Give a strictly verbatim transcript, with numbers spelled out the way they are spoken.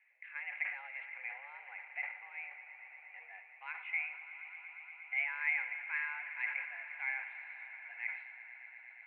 kind of technologies coming along, like Bitcoin and the blockchain, A I on the cloud. I think the startups, the next